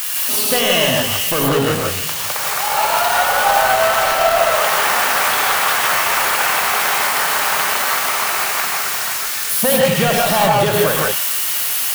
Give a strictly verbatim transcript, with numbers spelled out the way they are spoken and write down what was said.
Stand for liberty. Think just how different